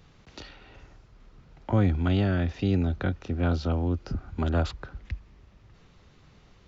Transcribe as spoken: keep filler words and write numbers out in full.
ой моя афина как тебя зовут малявка